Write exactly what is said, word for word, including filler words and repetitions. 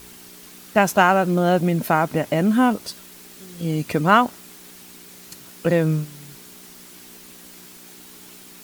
Der starter den med, at min far bliver anholdt i København. Øhm,